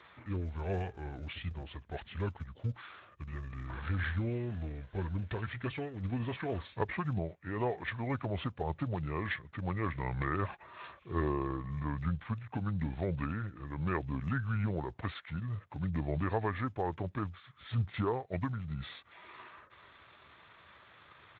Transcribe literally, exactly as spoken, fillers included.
Et on verra euh, aussi dans cette partie-là que du coup, eh bien, les régions n'ont pas la même tarification au niveau des assurances. Absolument. Et alors, je voudrais commencer par un témoignage, un témoignage d'un maire euh, d'une petite commune de Vendée, le maire de l'Aiguillon-la-Presqu'île, commune de Vendée ravagée par la tempête Cynthia en deux mille dix.